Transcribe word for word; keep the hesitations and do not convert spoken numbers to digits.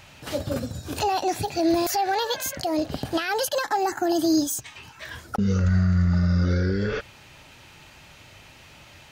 No, nothing in there. So one of it's done. Now I'm just going to unlock all of these.